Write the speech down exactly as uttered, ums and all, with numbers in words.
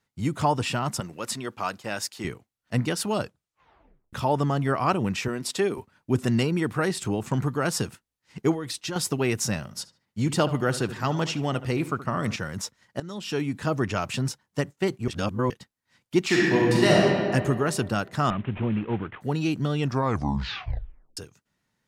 You call the shots on what's in your podcast queue. And guess what? Call them on your auto insurance too, with the Name Your Price tool from Progressive. It works just the way it sounds. You tell Progressive how much you want to pay for car insurance, and they'll show you coverage options that fit your budget. Get your quote today at Progressive dot com to join the over twenty-eight million drivers.